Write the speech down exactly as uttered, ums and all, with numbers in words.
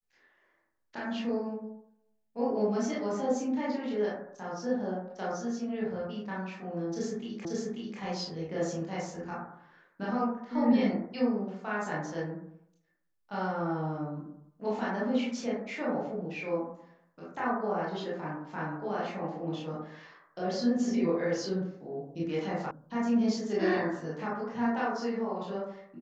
当初我我们现我现在心态就会觉得早知何早知今日何必当初呢？这是第一开始的一个心态思考，然后后面嗯又发展成，呃，我反而会去劝劝我父母说，呃倒过来就是反反过来劝我父母说，儿孙自有儿孙福，你别太烦。他今天是这个样子，他不，他到最后我说。